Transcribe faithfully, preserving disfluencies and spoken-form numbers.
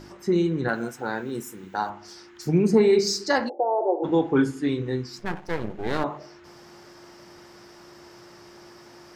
스트인이라는 사람이 있습니다. 중세의 시작이다라고도 볼 수 있는 신학자이고요.